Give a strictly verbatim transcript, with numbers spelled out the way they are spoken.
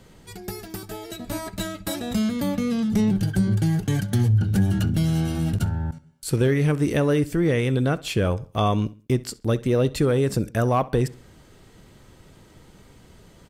So there you have the L A three A in a nutshell. Um, it's like the L A two A, it's an L O P based